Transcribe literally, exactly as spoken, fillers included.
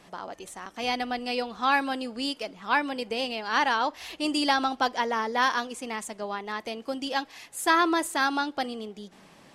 bawat isa. Kaya naman ngayong Harmony Week and Harmony Day ngayong araw, hindi lamang pag-alala ang isinasagawa natin, kundi ang sama-samang paninindig